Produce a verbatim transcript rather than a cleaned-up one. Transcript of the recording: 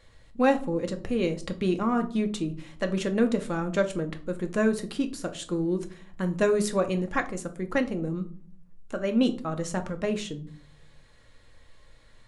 Wherefore it appears to be our duty that we should notify our judgment both to those who keep such schools and those who are in the practice of frequenting them, that they meet our disapprobation.